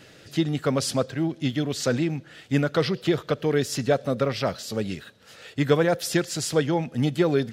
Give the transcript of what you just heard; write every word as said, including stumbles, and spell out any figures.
светильником осмотрю и Иерусалим, и накажу тех, которые сидят на дрожжах своих, и говорят в сердце своем, не делает